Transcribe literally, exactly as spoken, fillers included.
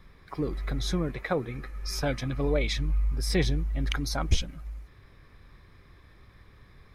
include consumer decoding, search and evaluation, decision, and consumption.